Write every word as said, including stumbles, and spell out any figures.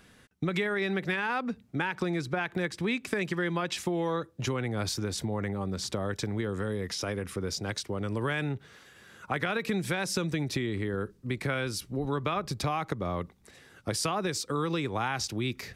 McGarry and McNabb, Mackling is back next week. Thank you very much for joining us this morning on The Start, and we are very excited for this next one. And Loren, I got to confess something to you here, because what we're about to talk about, I saw this early last week